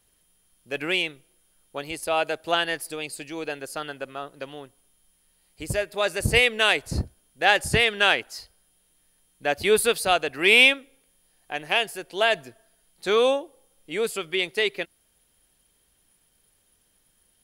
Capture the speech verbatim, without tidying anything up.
the dream when he saw the planets doing sujood and the sun and the, the moon. He said it was the same night, that same night, that Yusuf saw the dream, and hence it led to Yusuf being taken